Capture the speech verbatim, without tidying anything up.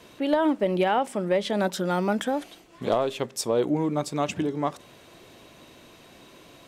Spieler? Wenn ja, von welcher Nationalmannschaft? Ja, ich habe zwei U N O-Nationalspiele gemacht.